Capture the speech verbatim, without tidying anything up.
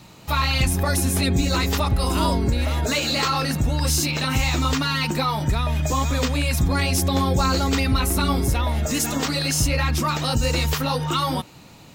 Fast verses and be like fuck a hoe. Lately all this bullshit done had my mind gone. Bumping winds, brainstorm while I'm in my zone. This the realest shit I drop other than float on.